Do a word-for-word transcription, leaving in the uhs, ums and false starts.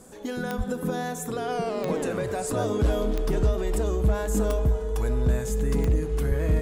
You love the fast love, but you better slow down. You're going too fast, so when last did you pray?